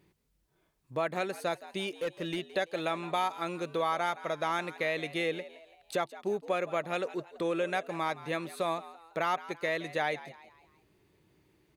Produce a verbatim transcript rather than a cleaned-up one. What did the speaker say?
बढ़ल शक्ति एथलीटक लम्बा अङ्ग द्वारा प्रदान कयल गेल चप्पू पर बढ़ल उत्तोलनक माध्यमसँ प्राप्त कयल जायत।